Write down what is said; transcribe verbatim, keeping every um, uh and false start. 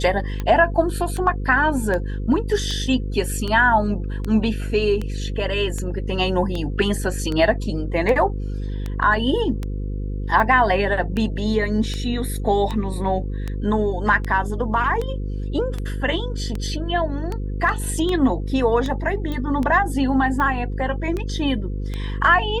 Era, era como se fosse uma casa muito chique, assim, ah, um, um buffet chiquerésimo que tem aí no Rio. Pensa assim, era aqui, entendeu? Aí a galera bebia, enchia os cornos no, no, na casa do baile. Em frente tinha um cassino, que hoje é proibido no Brasil, mas na época era permitido. Aí